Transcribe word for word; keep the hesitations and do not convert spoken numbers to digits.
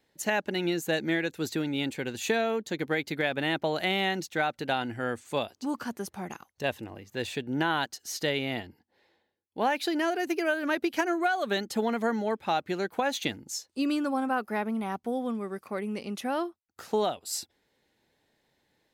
What's happening is that Meredith was doing the intro to the show, took a break to grab an apple, and dropped it on her foot. We'll cut this part out. Definitely. This should not stay in. Well, actually, now that I think about it, it might be kind of relevant to one of our more popular questions. You mean the one about grabbing an apple when we're recording the intro? Close.